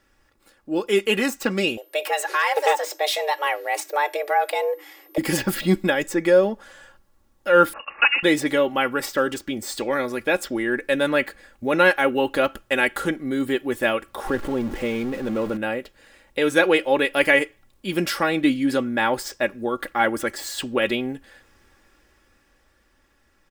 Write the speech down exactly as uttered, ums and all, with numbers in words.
Well, it, it is to me. Because I have the suspicion that my wrist might be broken. Because a few nights ago, or days ago, my wrist started just being sore, and I was like, that's weird. And then, like, one night I woke up, and I couldn't move it without crippling pain in the middle of the night. It was that way all day. Like, I, even trying to use a mouse at work, I was, like, sweating.